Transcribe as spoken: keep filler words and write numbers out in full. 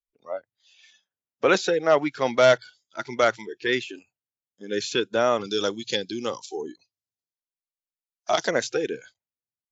right? But let's say now we come back, I come back from vacation, and they sit down and they're like, we can't do nothing for you. How can I stay there?